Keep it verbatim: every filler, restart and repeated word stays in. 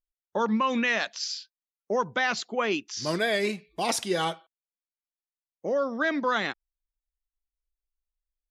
or Monets, or Basquiat's, Monet, Basquiat, or Rembrandt.